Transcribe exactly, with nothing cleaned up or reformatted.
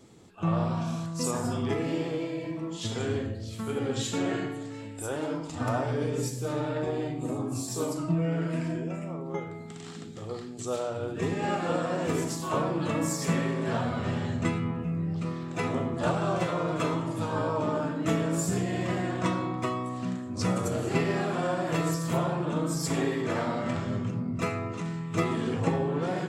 Achtsam leben, Schritt für Schritt, der Meister in uns zum Glück. Unser Lehrer ist von uns gegangen und darum wollen wir sehen. Unser Lehrer ist von uns gegangen, wir holen